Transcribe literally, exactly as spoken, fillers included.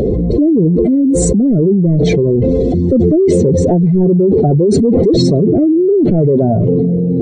playing and smiling naturally. The basics of how to make bubbles with dish soap are no hard at all.